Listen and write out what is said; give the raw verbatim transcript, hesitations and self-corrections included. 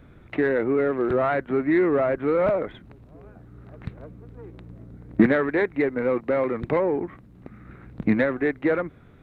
Whoever rides with you rides with us. You never did get me those Belden poles. You never did get them.